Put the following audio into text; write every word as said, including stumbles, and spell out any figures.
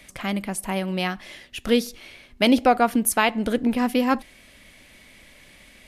keine Kasteiung mehr. Sprich, wenn ich Bock auf einen zweiten, dritten Kaffee habe,